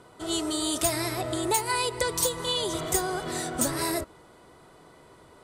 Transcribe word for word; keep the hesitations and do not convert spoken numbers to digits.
君がいないときっと